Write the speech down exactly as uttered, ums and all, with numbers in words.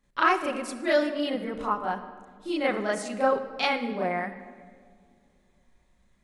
I think it's really mean of your papa. He never lets you go anywhere.